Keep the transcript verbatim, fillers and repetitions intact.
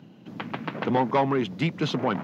To Montgomery's deep disappointment.